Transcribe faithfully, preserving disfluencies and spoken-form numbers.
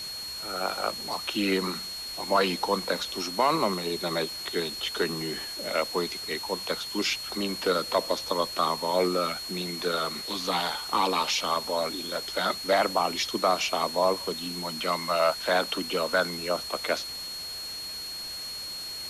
aki a mai kontextusban, ami nem egy, egy könnyű politikai kontextus, mind tapasztalatával, mind hozzáállásával, illetve verbális tudásával, hogy így mondjam, fel tudja venni azt a kezd